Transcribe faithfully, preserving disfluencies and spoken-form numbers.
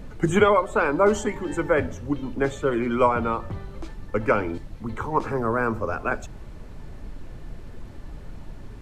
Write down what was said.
But you know what I'm saying? Those sequence events wouldn't necessarily line up again. We can't hang around for that. That's